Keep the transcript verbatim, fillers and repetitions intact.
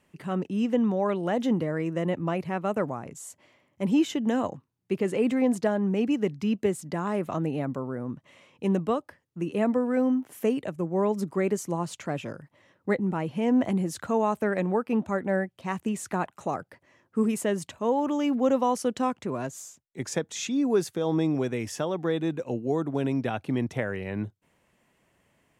become even more legendary than it might have otherwise. And he should know, because Adrian's done maybe the deepest dive on the Amber Room. In the book, The Amber Room, Fate of the World's Greatest Lost Treasure, written by him and his co-author and working partner, Kathy Scott Clark, who he says totally would have also talked to us. Except she was filming with a celebrated award-winning documentarian.